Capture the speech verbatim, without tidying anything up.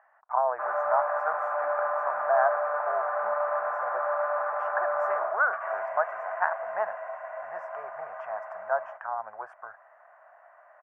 Polly was knocked so stupid and so mad at the cold impudence of it that she couldn't say a word for as much as a half a minute, and this gave me a chance to nudge Tom and whisper,